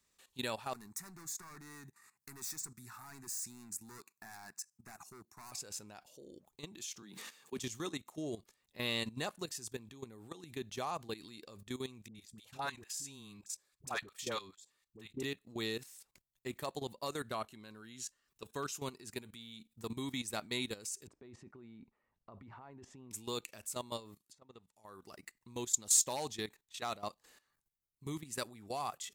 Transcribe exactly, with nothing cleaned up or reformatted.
you know, how Nintendo started, and it's just a behind-the-scenes look at that whole process and that whole industry, which is really cool. And Netflix has been doing a really good job lately of doing these behind-the-scenes type of shows. They did it with a couple of other documentaries. The first one is going to be The Movies That Made Us. It's basically a behind-the-scenes look at some of some of the, our like most nostalgic, shout out, movies that we watch